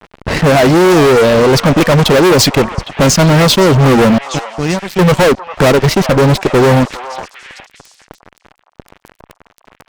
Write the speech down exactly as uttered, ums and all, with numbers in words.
allí eh, les complica mucho la vida, así que pensando en eso es muy bueno. ¿Podríamos ir mejor? Claro que sí, sabemos que podemos